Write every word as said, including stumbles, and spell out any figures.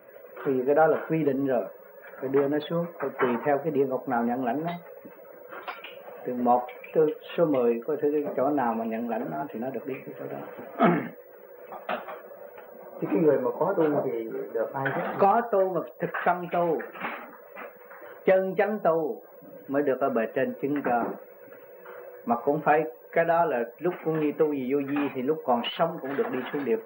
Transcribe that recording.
thì cái đó là quy định rồi, phải đưa nó xuống, phải tùy theo cái địa ngục nào nhận lãnh đó. Từ một tới số mười có thứ chỗ nào mà nhận lãnh nó thì nó được đi cái chỗ đó. Thì cái người mà có tu thì được ai chứ? Có tu mà thực tâm tu, chân chánh tu mới được ở bề trên chứng cho. Mà cũng phải cái đó là lúc cũng như tu gì vô vi thì lúc còn sống cũng được đi xuống địa